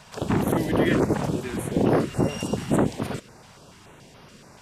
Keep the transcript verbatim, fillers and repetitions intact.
Would you get?